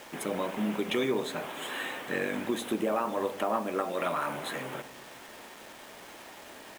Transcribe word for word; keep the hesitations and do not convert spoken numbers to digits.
insomma comunque gioiosa, eh, in cui studiavamo, lottavamo e lavoravamo sempre.